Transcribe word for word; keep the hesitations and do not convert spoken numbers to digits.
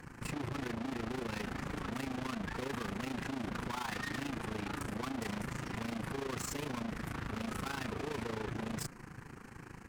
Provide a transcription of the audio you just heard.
two hundred meter relay, lane one, Dover, lane two, Clyde, lane three, London, lane four, Salem, lane five, Orville, lane